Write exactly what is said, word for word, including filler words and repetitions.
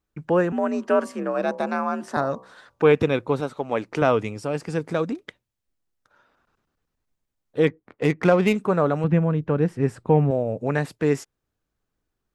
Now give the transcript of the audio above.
tipo de monitor, si no era tan avanzado, puede tener cosas como el clouding. ¿Sabes qué es el clouding? El, el clouding, cuando hablamos de monitores, es como una especie